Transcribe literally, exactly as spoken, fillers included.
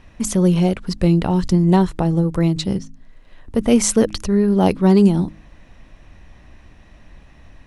My silly head was banged often enough by low branches, but they slipped through like running elk.